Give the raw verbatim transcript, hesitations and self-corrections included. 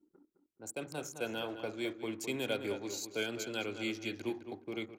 Następna scena ukazuje policyjny radiowóz stojący na rozjeździe dróg, po których